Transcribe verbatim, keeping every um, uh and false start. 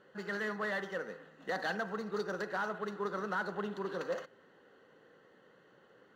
அடிக்கிறதே போய் அடிக்கிறது, ஏன் கண்ணை புடிங்கி கொடுக்கறது, காதை புடிங்கி கொடுக்கறது, நாக்க புடிங்கி கொடுக்கறது.